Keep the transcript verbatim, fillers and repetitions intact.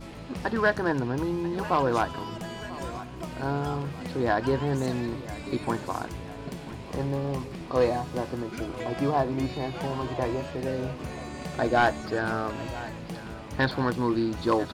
I do recommend them. I mean, you'll probably like them. Um, so yeah, I give him an eight point five. And then, oh yeah, I forgot to mention, I do have new Transformers I got yesterday. I got um, Transformers movie Jolt.